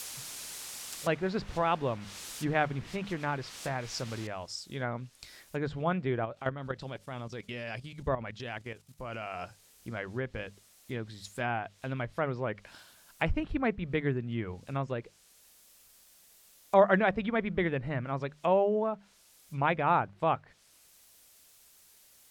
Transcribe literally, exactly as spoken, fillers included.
like, there's this problem you have when you think you're not as fat as somebody else, you know? Like, this one dude, I, I remember I told my friend, I was like, yeah, you can borrow my jacket, but uh, you might rip it, you know, because he's fat. And then my friend was like, I think he might be bigger than you. And I was like, or, or no, I think you might be bigger than him. And I was like, oh, my God, fuck.